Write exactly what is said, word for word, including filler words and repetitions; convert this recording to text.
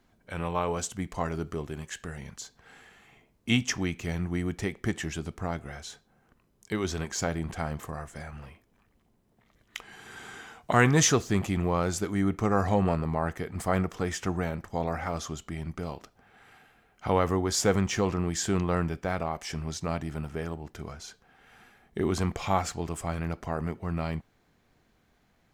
and allow us to be part of the building experience. Each weekend, we would take pictures of the progress. It was an exciting time for our family. Our initial thinking was that we would put our home on the market and find a place to rent while our house was being built. However, with seven children, we soon learned that that option was not even available to us. It was impossible to find an apartment where nine